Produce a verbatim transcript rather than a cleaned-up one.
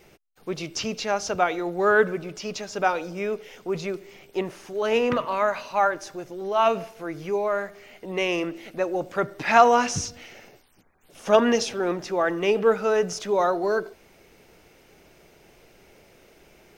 Would you teach us about your word? Would you teach us about you? Would you inflame our hearts with love for your name that will propel us from this room to our neighborhoods, to our work,